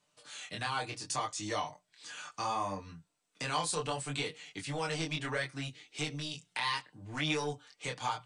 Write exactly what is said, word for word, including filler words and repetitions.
And now I get to talk to y'all. Um, and also, don't forget, if you want to hit me directly, hit me at Real Hip Hop